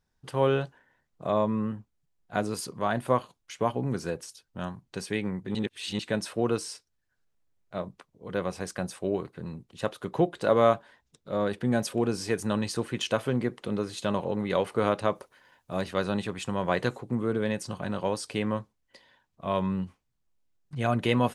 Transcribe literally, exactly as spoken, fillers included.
toll. Ähm, also es war einfach schwach umgesetzt. Ja. Deswegen bin ich nicht ganz froh, dass, äh, oder was heißt ganz froh? Ich bin, ich habe es geguckt, aber äh, ich bin ganz froh, dass es jetzt noch nicht so viele Staffeln gibt und dass ich da noch irgendwie aufgehört habe. Äh, ich weiß auch nicht, ob ich nochmal weiter gucken würde, wenn jetzt noch eine rauskäme. Ähm, ja, und Game of